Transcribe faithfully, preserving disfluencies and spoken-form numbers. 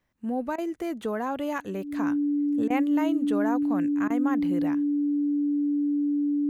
Mobile ᱛᱮ ᱡᱚᱲᱟᱣ ᱨᱮᱭᱟᱜ ᱞᱮᱠᱷᱟ ᱞᱮᱱᱰᱞᱟᱭᱤᱱ ᱡᱚᱲᱟᱣ ᱠᱷᱚᱱ ᱟᱭᱢᱟ ᱰᱷᱮᱨᱟ ᱾